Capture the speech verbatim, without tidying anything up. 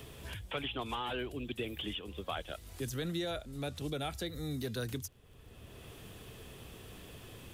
völlig normal, unbedenklich und so weiter. Jetzt, wenn wir mal drüber nachdenken, ja, da gibt's